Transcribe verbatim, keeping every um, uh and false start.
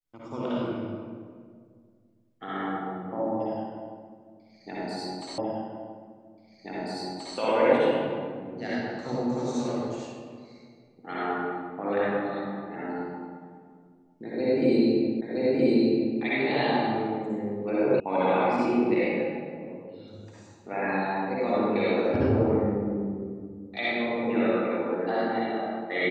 nó khôn ẩn. Um, yes. Yes. Storage. Yeah, cold, cold storage. À, collect. Yeah. Thế thì, thế thì anh đã với hồi đó anh xin cụ thể và thế còn kiểu em không nhờ kiểu người thân hay là để